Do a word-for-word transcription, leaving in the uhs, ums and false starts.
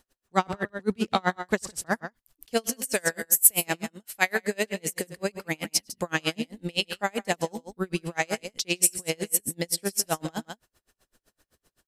Robert Ruby R. Christopher, Kills and Serves, Sam, Fire Good and His Good Boy Grant, Brian, May Cry Devil, Ruby Riot, Jay Swizz, Mistress Velma,